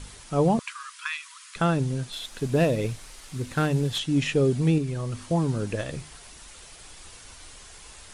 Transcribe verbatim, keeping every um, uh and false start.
I want to repay with kindness today the kindness you showed me on a former day.